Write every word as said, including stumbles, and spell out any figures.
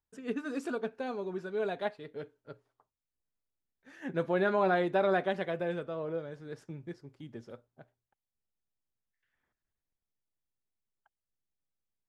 Sí, eso, eso lo cantábamos con mis amigos en la calle. Nos poníamos con la guitarra en la calle a cantar eso a todo volumen. Es, es un, es un hit eso.